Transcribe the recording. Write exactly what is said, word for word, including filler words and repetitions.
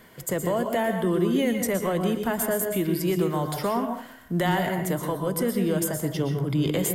ارتباط در دوره انتقالی پس از پیروزی دونالد ترامپ در انتخابات ریاست جمهوری